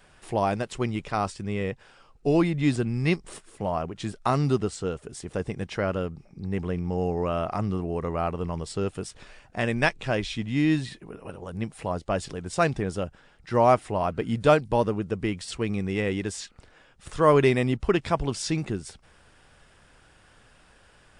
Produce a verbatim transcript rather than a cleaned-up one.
fly, and that's when you cast in the air. Or you'd use a nymph fly, which is under the surface, if they think the trout are nibbling more uh, under the water rather than on the surface. And in that case, you'd use, well, a nymph fly is basically the same thing as a dry fly, but you don't bother with the big swing in the air. You just throw it in and you put a couple of sinkers